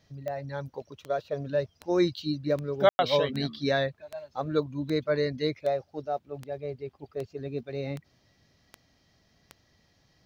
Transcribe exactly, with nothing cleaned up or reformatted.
मिला है, ना हमको कुछ राशन मिला है, कोई चीज भी हम लोगों को गौर नहीं किया है। हम लोग डूबे पड़े हैं, देख रहे हैं खुद आप लोग, जगह देखो कैसे लगे पड़े हैं।